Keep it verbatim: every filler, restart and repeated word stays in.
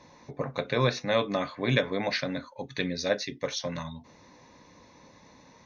Прокотилась не одна хвиля вимушених оптимізацій персоналу.